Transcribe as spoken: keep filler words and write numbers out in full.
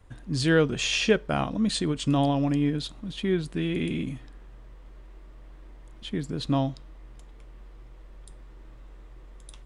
zero the ship out. Let me see which null I want to use. Let's use the, let's use this null.